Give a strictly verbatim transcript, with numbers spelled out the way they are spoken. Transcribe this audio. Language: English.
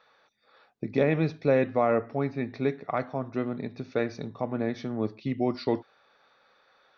The game is played via a point-and-click, icon-driven interface in combination with keyboard shortcuts.